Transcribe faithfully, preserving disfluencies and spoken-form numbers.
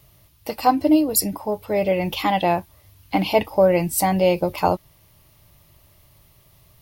The company was incorporated in Canada and headquartered in San Diego, California.